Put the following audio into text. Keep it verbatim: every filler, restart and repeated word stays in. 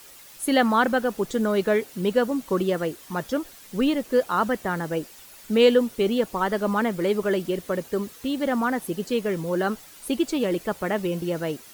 சில மார்பக புற்றுநோய்கள் மிகவும் கொடியவை மற்றும் உயிருக்கு ஆபத்தானவை, மேலும் பெரிய பாதகமான விளைவுகளை ஏற்படுத்தும் தீவிரமான சிகிச்சைகள் மூலம் சிகிச்சையளிக்கப்பட வேண்டியவை.